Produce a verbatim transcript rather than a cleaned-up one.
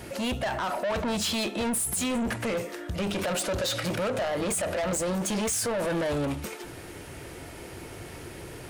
какие-то охотничьи инстинкты. Рики там что-то шкребет, а Алиса прям заинтересована им.